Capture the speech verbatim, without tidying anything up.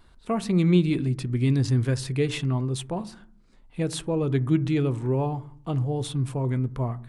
Starting immediately to begin his investigation on the spot, he had swallowed a good deal of raw, unwholesome fog in the park.